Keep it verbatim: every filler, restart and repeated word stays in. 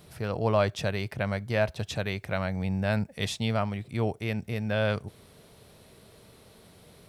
féle olajcserékre, meg gyertyacserékre, meg minden, és nyilván mondjuk jó, én, én